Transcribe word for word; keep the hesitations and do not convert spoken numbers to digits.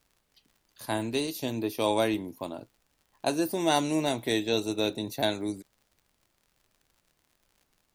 خنده چندشاوری میکند. ازتون ممنونم که اجازه دادین چند روزی